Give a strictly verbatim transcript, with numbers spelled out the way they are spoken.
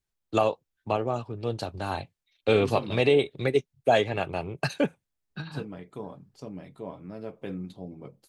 เราบัดว่าคุณต้นจำได้เออแบบไม่ได้สมัยไม่ได้ไกลขนาดนั้น สมัยก่อนสมัยก่อนน่าจะเป็นธงแบบ